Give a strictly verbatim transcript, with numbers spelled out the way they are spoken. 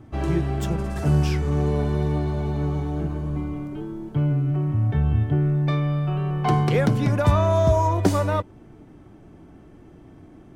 You took control. If you'd open up